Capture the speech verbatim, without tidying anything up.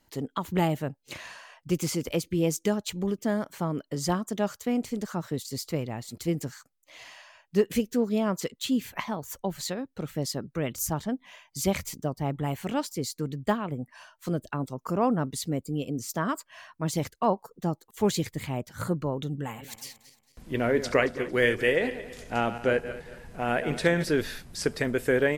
ten afblijven. Dit is het S B S Dutch Bulletin van zaterdag tweeëntwintig augustus tweeduizend twintig. De Victoriaanse Chief Health Officer, professor Brad Sutton, zegt dat hij blij verrast is door de daling van het aantal coronabesmettingen in de staat, maar zegt ook dat voorzichtigheid geboden blijft. You know, it's great that we're there, uh, but uh, in terms of September thirteenth,